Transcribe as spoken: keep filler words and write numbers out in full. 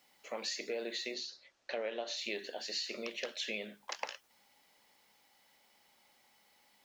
from Sibelius's Karela Suite as his signature tune.